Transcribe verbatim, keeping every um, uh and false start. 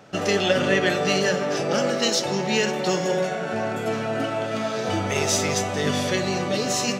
Sentir la rebeldía al descubierto. Me hiciste feliz, me hiciste